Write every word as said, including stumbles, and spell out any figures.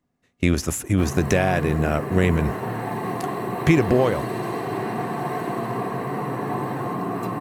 He was the he was the dad in uh, Raymond. Peter Boyle.